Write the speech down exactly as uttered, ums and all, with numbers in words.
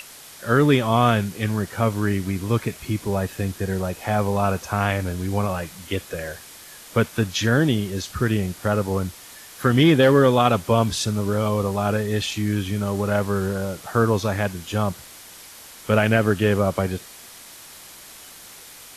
early on in recovery, we look at people, I think, that are like have a lot of time and we want to like get there. But the journey is pretty incredible. And for me, there were a lot of bumps in the road, a lot of issues, you know, whatever, uh, hurdles I had to jump. But I never gave up. I just